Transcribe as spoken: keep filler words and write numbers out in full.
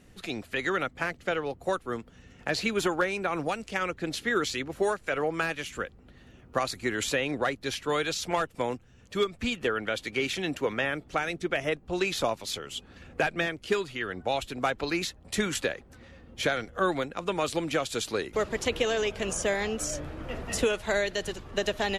figure in a packed federal courtroom as he was arraigned on one count of conspiracy before a federal magistrate. Prosecutors saying Wright destroyed a smartphone to impede their investigation into a man planning to behead police officers. That man killed here in Boston by police Tuesday. Shannon Irwin of the Muslim Justice League. We're particularly concerned to have heard that the defendant